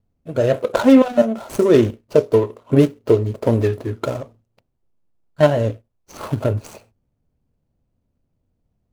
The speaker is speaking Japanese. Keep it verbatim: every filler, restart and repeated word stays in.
なんかやっぱ会話がすごい、ちょっとウィットに富んでるというか、はい。そうなんですよ。